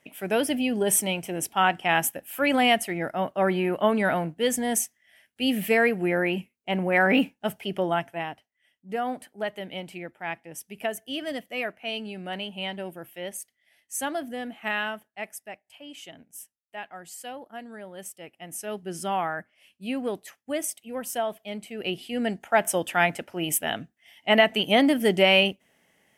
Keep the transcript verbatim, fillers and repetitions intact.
For those of you listening to this podcast that freelance or, your own, or you own your own business, be very weary and wary of people like that. Don't let them into your practice, because even if they are paying you money hand over fist, some of them have expectations that are so unrealistic and so bizarre, you will twist yourself into a human pretzel trying to please them. And at the end of the day,